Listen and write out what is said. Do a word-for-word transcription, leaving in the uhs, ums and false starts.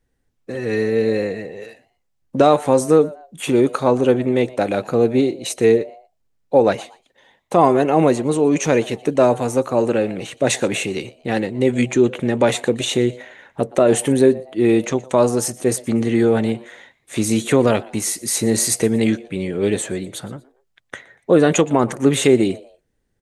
Ee, Daha fazla kiloyu kaldırabilmekle alakalı bir işte olay. Tamamen amacımız o üç harekette daha fazla kaldırabilmek. Başka bir şey değil. Yani ne vücut ne başka bir şey. Hatta üstümüze e, çok fazla stres bindiriyor. Hani fiziki olarak bir sinir sistemine yük biniyor. Öyle söyleyeyim sana. O yüzden çok mantıklı bir şey değil.